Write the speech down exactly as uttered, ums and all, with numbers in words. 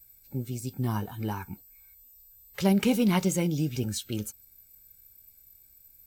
wie Signalanlagen. Klein Kevin hatte sein Lieblingsspielzeug.